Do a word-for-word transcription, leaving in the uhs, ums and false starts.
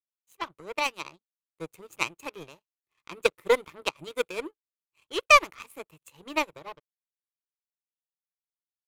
시방 뭐다냐? 너 정신 안 차릴래? 앉아 그런 단계 아니거든. 일단은 가서 재미나게 놀아봐.